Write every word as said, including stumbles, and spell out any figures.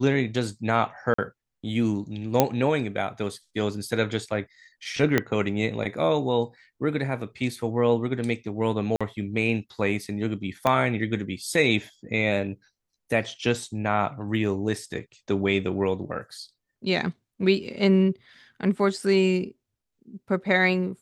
literally does not hurt you lo- knowing about those skills instead of just like sugarcoating it like, oh, well, we're going to have a peaceful world. We're going to make the world a more humane place and you're going to be fine. You're going to be safe. And that's just not realistic the way the world works. Yeah. We, and unfortunately, preparing